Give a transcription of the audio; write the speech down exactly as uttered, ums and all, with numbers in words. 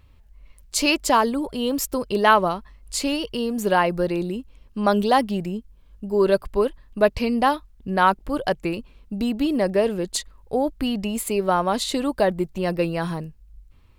ਛੇ ਚਾਲੂ ਏਮਜ਼ ਤੋਂ ਇਲਾਵਾ ਛੇ ਏਮਜ਼ ਰਾਏਬਰੇਲੀ, ਮੰਗਲਾਗਿਰੀ, ਗੋਰਖਪੁਰ, ਬਠਿੰਡਾ, ਨਾਗਪੁਰ ਅਤੇ ਬੀਬੀਨਗਰ ਵਿੱਚ ਓ ਪੀ ਡੀ ਸੇਵਾਵਾਂ ਸ਼ੁਰੂ ਕਰ ਦਿੱਤੀਆਂ ਗਈਆਂ ਹਨ।